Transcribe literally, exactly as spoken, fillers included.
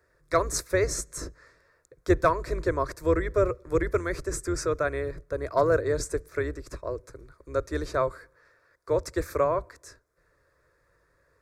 ganz fest Gedanken gemacht, worüber, worüber möchtest du so deine, deine allererste Predigt halten? Und natürlich auch Gott gefragt,